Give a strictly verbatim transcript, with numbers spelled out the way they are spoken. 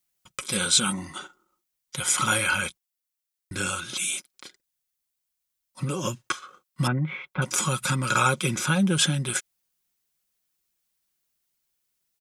der sang der Freiheit der Lied. Und ob manch tapferer Kamerad in Feindeshände